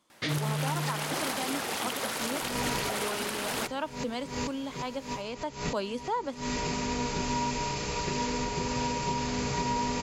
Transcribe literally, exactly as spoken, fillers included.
وهتعرف على فكرة تعمل صحاب كتير، و وهتعرف تمارس كل حاجة في حياتك كويسة، بس